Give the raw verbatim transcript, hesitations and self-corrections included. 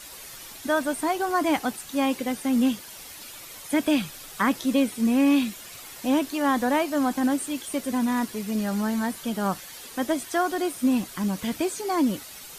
どうぞ最後までお付き合いくださいね。さて、秋ですね。秋はドライブも楽しい季節だなというふうに思いますけど、私ちょうどですね、あの、蓼科に